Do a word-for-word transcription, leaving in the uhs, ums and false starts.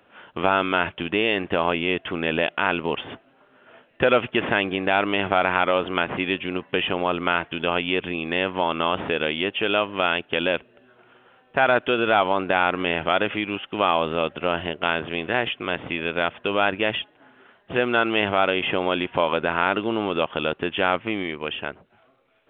و محدوده انتهایی تونل البرز. ترافیک سنگین در محور هراز مسیر جنوب به شمال محدوده های رینه، وانا، سرایه، چلاو و کلرت. تردد روان در محور فیروزکوه و آزادراه قزوین رشت مسیر رفت و برگشت. ضمناً محورهای شمالی فاقد هر گونه مداخلات جوی می باشند.